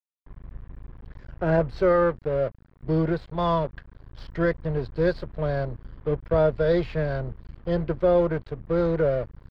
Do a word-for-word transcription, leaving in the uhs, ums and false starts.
I observed the Buddhist monk, strict in his discipline, but privation, and devoted to Buddha,